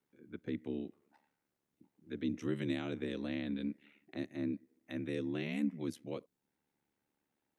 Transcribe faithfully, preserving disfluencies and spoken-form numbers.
the people, they've been driven out of their land, and and and their land was what